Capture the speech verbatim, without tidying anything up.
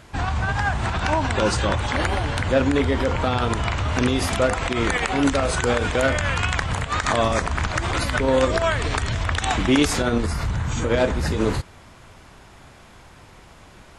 Stop Germany के कप्तान अनीस भट्ट की उम्दा स्क्वायर कट और स्कोर बीस रन बगैर किसी नुकसान।